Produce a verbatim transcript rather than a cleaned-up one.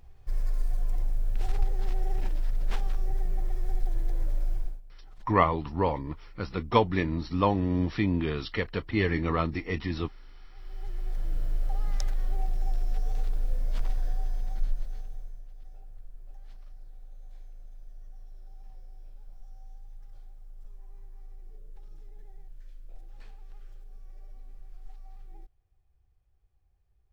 growled Ron, as the goblin's long fingers kept appearing around the edges of...